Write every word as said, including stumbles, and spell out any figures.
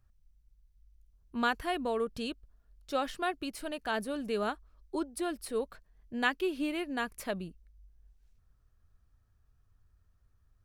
মাথায় বড় টিপ, চশমার পিছনে কাজল দেওয়া, উজ্জ্বল চোখ, নাকে হীরের নাকছাবি